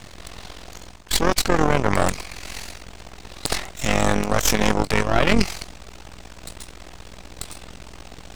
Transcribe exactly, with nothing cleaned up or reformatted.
So let's go to render mode. And let's enable daylighting.